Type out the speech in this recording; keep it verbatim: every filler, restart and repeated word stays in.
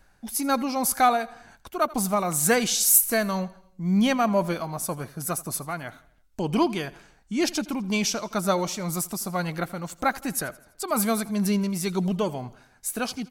U C na dużą skalę, która pozwala zejść z ceną, nie ma mowy o masowych zastosowaniach. Po drugie, jeszcze trudniejsze okazało się zastosowanie grafenu w praktyce, co ma związek między innymi z jego budową. Strasznie